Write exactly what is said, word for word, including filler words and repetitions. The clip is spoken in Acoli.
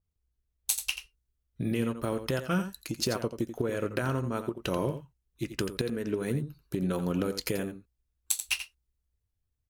Nino pa oteka kicako pi kwero dano ma guto i tute me lweny pi nongo loc ken.